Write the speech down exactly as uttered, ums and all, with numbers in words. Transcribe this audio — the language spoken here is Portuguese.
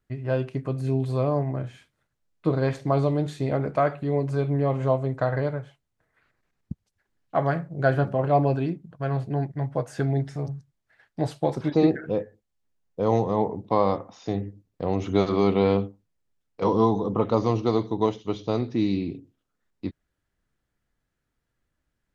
e a equipa de desilusão, mas do resto, mais ou menos sim. Olha, está aqui um a dizer melhor jovem Carreras. Ah, bem, o gajo vai para o Real Madrid, também não, não, não pode ser muito, não se pode Sim, criticar. é, é um, é um, pá, sim, é um jogador. eh, Eu, eu, por acaso é um jogador que eu gosto bastante e,